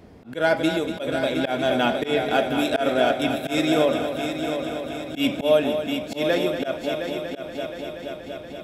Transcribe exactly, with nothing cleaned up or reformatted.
Grabe yung pangangailangan natin at we are uh, inferior people. Sila yung